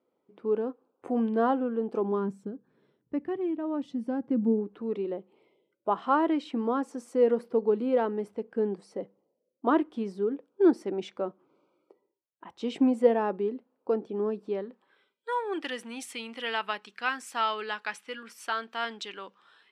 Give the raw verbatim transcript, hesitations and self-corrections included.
tură, pumnalul într-o masă, pe care erau așezate băuturile. Pahare și masă se rostogoliră amestecându-se. Marchizul nu se mișcă. Acești mizerabili, continuă el, nu au îndrăznit să intre la Vatican sau la castelul Sant'Angelo.